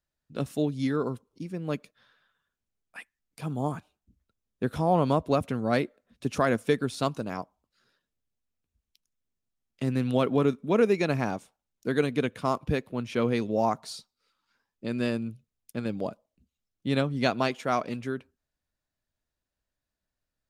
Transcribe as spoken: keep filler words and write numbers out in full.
a full year, or even like, like, come on. They're calling him up left and right to try to figure something out. And then what, what, are, what are they going to have? They're going to get a comp pick when Shohei walks. And then, and then what? You know, you got Mike Trout injured.